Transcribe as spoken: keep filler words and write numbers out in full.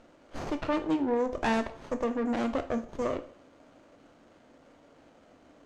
She currently rules ad for the remainder of the